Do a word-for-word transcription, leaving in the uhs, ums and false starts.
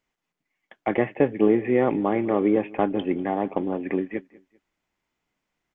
Aquesta església mai no havia estat designada com l'església principal.